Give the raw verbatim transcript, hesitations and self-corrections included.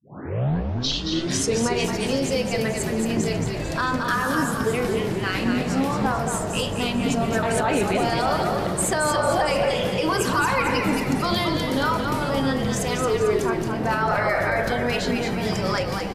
Swing my into music and my swing music. Um, I was literally nine years old. I was eight, nine years old. I saw you well. So like it was hard because people didn't know, people didn't understand what we were talking about. Our, our generation didn't really like like.